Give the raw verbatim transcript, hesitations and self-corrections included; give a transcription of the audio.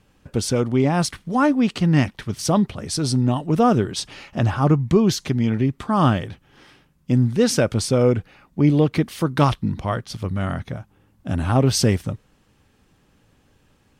episode, we asked why we connect with some places and not with others, and how to boost community pride. In this episode, we look at forgotten parts of America and how to save them.